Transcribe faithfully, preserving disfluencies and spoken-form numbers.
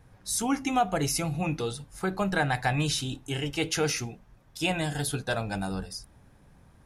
Su última aparición juntos fue contra Nakanishi y Riki Choshu, quienes resultaron ganadores.